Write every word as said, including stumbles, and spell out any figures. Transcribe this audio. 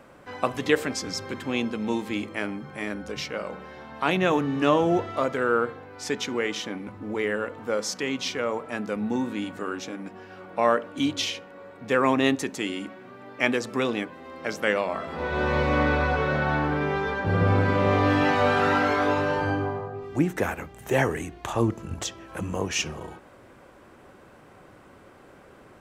of the differences between the movie and, and the show. I know no other situation where the stage show and the movie version are each their own entity and as brilliant as they are. We've got a very potent emotional